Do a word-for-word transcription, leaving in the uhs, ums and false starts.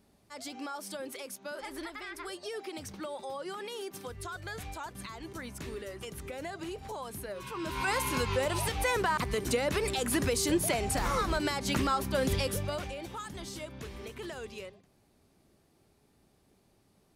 Magic Milestones Expo is an event where you can explore all your needs for toddlers, tots and preschoolers. It's gonna be awesome. From the first to the third of September at the Durban Exhibition Centre. Farmer Magic Milestones Expo in partnership with Nickelodeon.